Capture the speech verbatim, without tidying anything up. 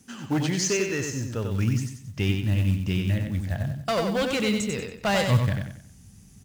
Would you say this is the least date nighty date night we've had? Oh, we'll get into it, but okay.